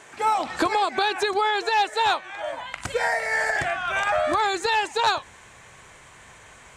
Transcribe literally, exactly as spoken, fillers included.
Go! Come on, Benson, wear his ass out! Say it! Wear his ass out!